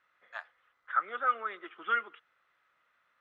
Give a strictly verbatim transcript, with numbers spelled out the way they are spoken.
네. 강효상 의원이 이제 조선일보